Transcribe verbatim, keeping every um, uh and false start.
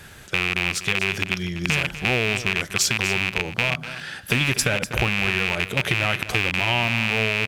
They don't scale with it, do these like roles where you're like a single woman, blah blah blah. Then you get to that point where you're like, okay, now I can play the mom role,